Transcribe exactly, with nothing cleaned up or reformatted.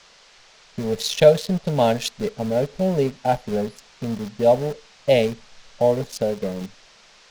He was chosen to manage the American League affiliates in the Double-A All-Star Game.